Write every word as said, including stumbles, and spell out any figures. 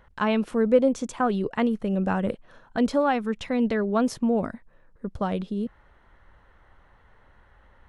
I am forbidden to tell you anything about it until I have returned there once more," replied he.